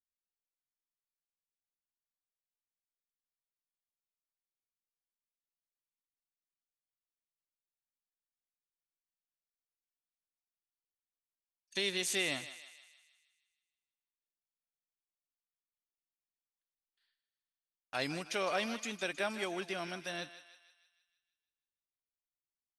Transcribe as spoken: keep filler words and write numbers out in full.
Sí, sí, sí. Hay mucho, hay mucho intercambio últimamente en el-